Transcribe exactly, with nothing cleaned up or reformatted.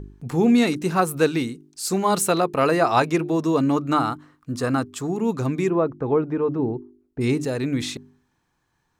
ಭೂಮಿಯ ಇತಿಹಾಸ್ದಲ್ಲಿ ಸುಮಾರ್ ಸಲ ಪ್ರಳಯ ಆಗಿರ್ಬೋದು ಅನ್ನೋದ್ನ ಜನ ಚೂರೂ ಗಂಭೀರ್ವಾಗ್ ತಗೊಳ್ದಿರೋದು ಬೇಜಾರಿನ್ ವಿಷ್ಯ.